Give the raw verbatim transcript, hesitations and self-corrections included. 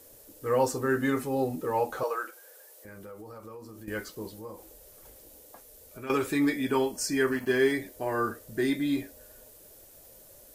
They're also very beautiful. They're all colored, and uh, we'll have those at the expo as well. Another thing that you don't see every day are baby